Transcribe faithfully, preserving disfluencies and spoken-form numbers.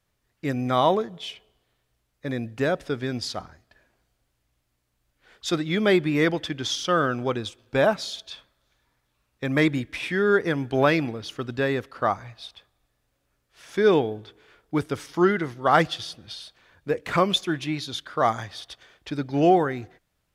in knowledge and in depth of insight, so that you may be able to discern what is best and may be pure and blameless for the day of Christ, filled with the fruit of righteousness that comes through Jesus Christ to the glory